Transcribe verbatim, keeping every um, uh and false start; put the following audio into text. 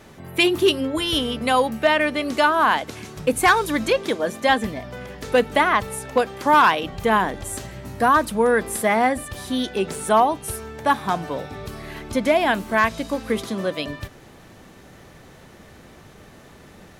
thinking we know better than God. It sounds ridiculous, doesn't it? But that's what pride does. God's Word says He exalts the humble. Today on Practical Christian Living,